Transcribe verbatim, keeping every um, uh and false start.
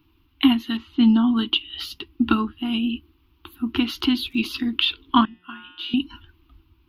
As a phenologist, Bove focused his research on I Ching.